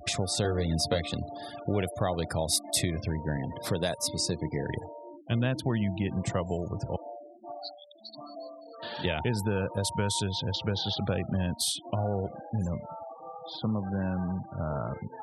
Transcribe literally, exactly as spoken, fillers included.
actual survey inspection would have probably cost two to three grand for that specific area. And that's where you get in trouble with yeah. is the asbestos, asbestos abatements, all, you know, some of them uh,